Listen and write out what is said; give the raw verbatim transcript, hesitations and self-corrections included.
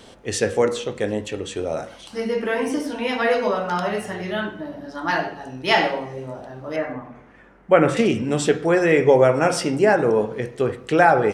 ese esfuerzo que han hecho los ciudadanos. Desde Provincias Unidas varios gobernadores salieron a llamar al, al diálogo, digo, al gobierno. Bueno, sí, no se puede gobernar sin diálogo, esto es clave.